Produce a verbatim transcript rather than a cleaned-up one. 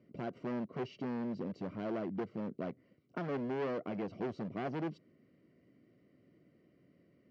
platform Christians and to highlight different, like, I don't know, more, I guess, wholesome positives.